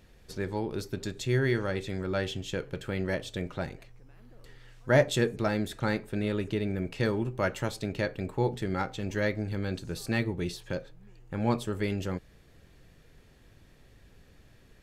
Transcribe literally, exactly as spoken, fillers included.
level is the deteriorating relationship between Ratchet and Clank. Ratchet blames Clank for nearly getting them killed by trusting Captain Qwark too much and dragging him into the Snagglebeast pit, and wants revenge on